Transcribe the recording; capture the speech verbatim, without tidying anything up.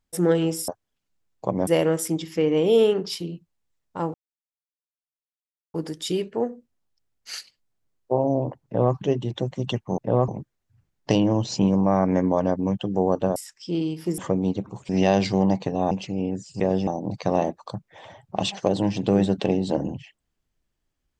as mães Com a minha... fizeram assim diferente, algo do tipo? Bom, eu acredito que, tipo, eu tenho, sim, uma memória muito boa da Que fizeram. família, porque viajou naquela, a gente viajou naquela época. Acho que faz uns dois ou três anos.